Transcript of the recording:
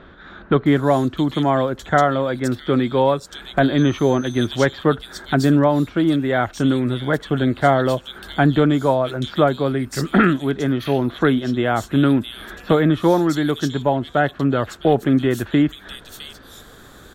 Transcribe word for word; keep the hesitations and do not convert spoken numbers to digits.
Looking at round two tomorrow, it's Carlow against Donegal and Inishowen against Wexford. And then round three in the afternoon has Wexford and Carlow and Donegal and Sligo Leitrim with Inishowen free in the afternoon. So Inishowen will be looking to bounce back from their opening day defeat.